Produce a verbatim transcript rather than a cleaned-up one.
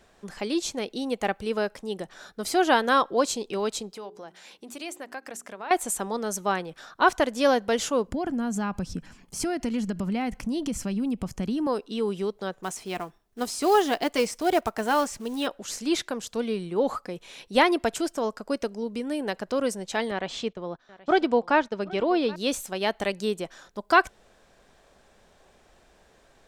меланхоличная и неторопливая книга, но все же она очень и очень теплая. Интересно, как раскрывается само название. Автор делает большой упор на запахи. Все это лишь добавляет книге свою неповторимую и уютную атмосферу. Но все же эта история показалась мне уж слишком, что ли, легкой. Я не почувствовала какой-то глубины, на которую изначально рассчитывала. Вроде бы у каждого героя есть своя трагедия, но как